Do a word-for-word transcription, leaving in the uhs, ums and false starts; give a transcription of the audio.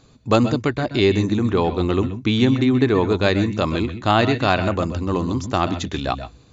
ബന്ധപ്പെട്ട ഏതെങ്കിലും രോഗങ്ങളും പി എം ഡിയുടെ രോഗകാരിയും തമ്മിൽ കാര്യകാരണ ബന്ധങ്ങളൊന്നും സ്ഥാപിച്ചിട്ടില്ല.